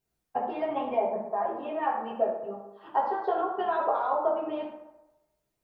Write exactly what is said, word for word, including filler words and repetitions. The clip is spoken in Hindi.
अकेला नहीं रह सकता, ये मैं अग्री करती हूँ। अच्छा चलो फिर आप आओ कभी मेरे